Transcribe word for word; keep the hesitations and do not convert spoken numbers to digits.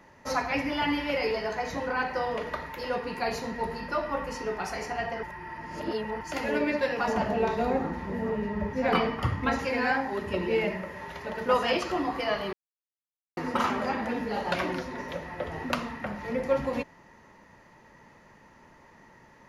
Lo sacáis de la nevera y le dejáis un rato y lo picáis un poquito, porque si lo pasáis a la tercera y se lo meto en el congelador. Mira, más que nada, uy, qué bien. ¿Lo veis cómo queda de bien?